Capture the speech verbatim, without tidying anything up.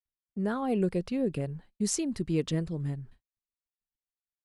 Now I look at you again. You seem to be a gentleman.